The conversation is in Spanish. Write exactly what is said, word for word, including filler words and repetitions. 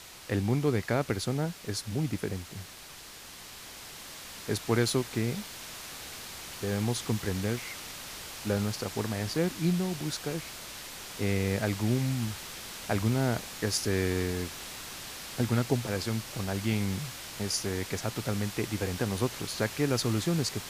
el mundo de cada persona es muy diferente. Es por eso que debemos comprender la, nuestra forma de ser y no buscar eh, algún alguna este alguna comparación con alguien este, que sea totalmente diferente a nosotros, ya que las soluciones que